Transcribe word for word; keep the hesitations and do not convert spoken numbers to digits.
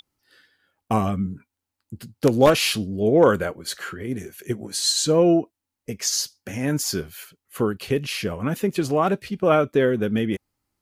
Um, the lush lore that was creative, it was so expansive for a kid's show. And I think there's a lot of people out there that maybe